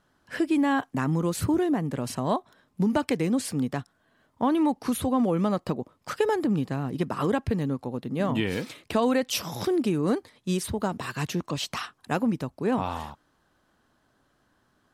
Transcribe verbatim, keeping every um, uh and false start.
흙이나 나무로 소를 만들어서 문 밖에 내놓습니다. 아니 뭐 그 소가 뭐 얼마나 타고 크게 만듭니다. 이게 마을 앞에 내놓을 거거든요. 예. 겨울에 추운 기운 이 소가 막아줄 것이다 라고 믿었고요. 아.